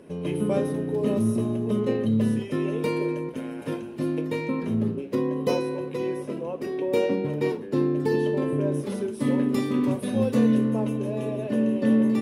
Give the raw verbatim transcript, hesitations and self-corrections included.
que faz o coração se encantar. Faz com que esse nobre poeta nos confesse seus sonhos numa folha de papel.